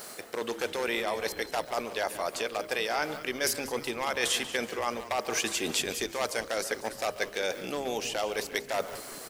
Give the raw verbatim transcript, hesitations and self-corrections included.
producătorii au respectat planul de afaceri la trei ani, primesc în continuare și pentru anul patru și cinci. În situația în care se constată că nu și-au respectat